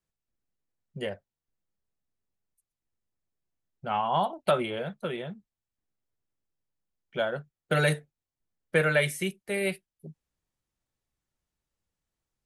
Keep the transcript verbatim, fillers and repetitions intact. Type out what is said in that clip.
Ya. No, está bien, está bien, claro. Pero la, pero la hiciste,